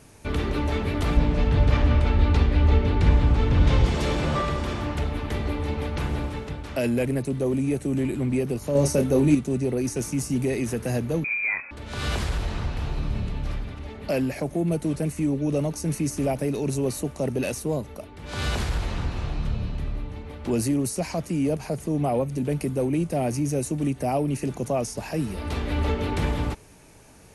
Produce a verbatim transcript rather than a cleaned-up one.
اللجنة الدولية للأولمبياد الخاص الدولي تهدي الرئيس السيسي جائزتها الدولية. الحكومة تنفي وجود نقص في سلعتي الأرز والسكر بالأسواق. وزير الصحة يبحث مع وفد البنك الدولي تعزيز سبل التعاون في القطاع الصحي.